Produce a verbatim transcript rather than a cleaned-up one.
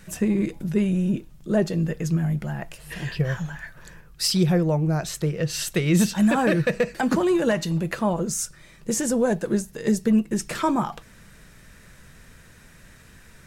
to the legend that is Mary Black. Thank you. Hello. See how long that status stays. I know. I'm calling you a legend because this is a word that was has been has come up